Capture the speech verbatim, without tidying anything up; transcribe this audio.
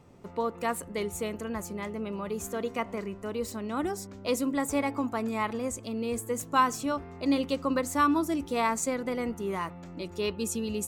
podcast del Centro Nacional de Memoria Histórica Territorios Sonoros. Es un placer acompañarles en este espacio en el que conversamos del quehacer de la entidad, en el que visibilizamos